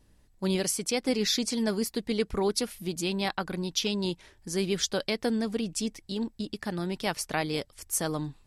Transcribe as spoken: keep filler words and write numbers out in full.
Университеты решительно выступили против введения ограничений, заявив, что это навредит им и экономике Австралии в целом.